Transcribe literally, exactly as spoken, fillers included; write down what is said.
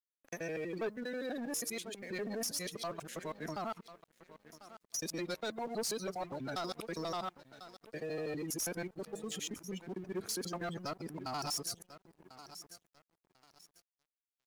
Vocês